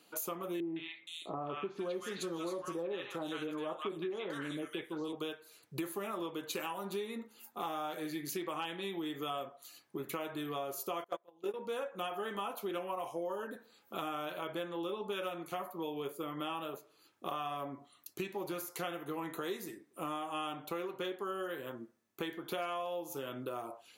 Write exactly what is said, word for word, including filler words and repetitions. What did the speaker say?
some of the uh, situations in the world today are kind of interrupted here, and we make this a little bit different, a little bit challenging. Uh, as you can see behind me, we've uh, we've tried to uh, stock up a little bit, not very much. We don't want to hoard. Uh, I've been a little bit uncomfortable with the amount of um, people just kind of going crazy uh, on toilet paper and paper towels and uh,